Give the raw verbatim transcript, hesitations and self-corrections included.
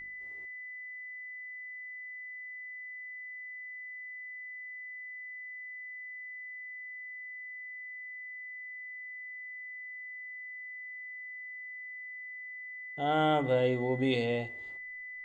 हाँ भाई वो भी है।